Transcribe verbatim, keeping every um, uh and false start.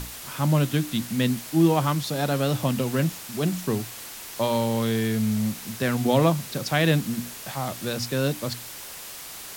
hamrende dygtig, men udover ham, så er der været Hunter Renfrow og øhm, Darren Waller, tight enden, har været skadet og